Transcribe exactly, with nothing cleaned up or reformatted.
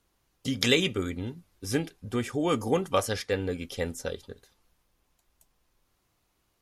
Die Gley-Böden sind durch hohe Grundwasserstände gekennzeichnet.